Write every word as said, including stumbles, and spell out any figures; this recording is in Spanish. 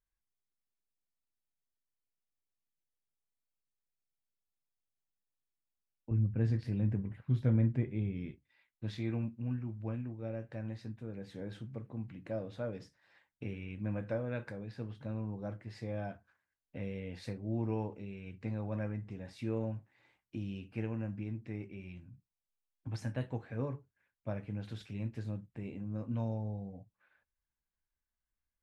Uy, me parece excelente porque justamente eh, conseguir un, un lu- buen lugar acá en el centro de la ciudad es súper complicado, ¿sabes? Eh, me mataba la cabeza buscando un lugar que sea eh, seguro, eh, tenga buena ventilación y crea un ambiente eh, bastante acogedor para que nuestros clientes no, te, no, no